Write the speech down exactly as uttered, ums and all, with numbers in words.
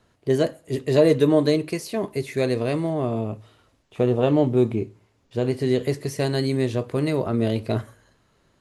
Les a- J'allais demander une question et tu allais vraiment, euh, tu allais vraiment bugger. J'allais te dire, est-ce que c'est un animé japonais ou américain?